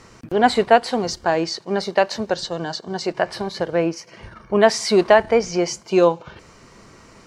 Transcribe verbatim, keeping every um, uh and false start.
Una ciutat són espais, una ciutat són persones, una ciutat són serveis, una ciutat és gestió.